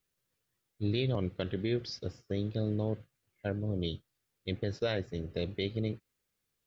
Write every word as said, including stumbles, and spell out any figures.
Lennon contributes a single note harmony, emphasizing the beginning.